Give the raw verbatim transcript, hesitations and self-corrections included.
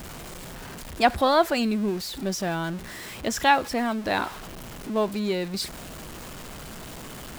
Jeg prøvede at få ind i hus med Søren. Jeg skrev til ham der, hvor vi... Øh, vi